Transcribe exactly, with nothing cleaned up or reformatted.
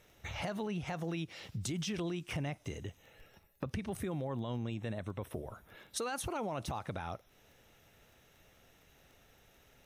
heavily, heavily digitally connected, but people feel more lonely than ever before. So that's what I want to talk about.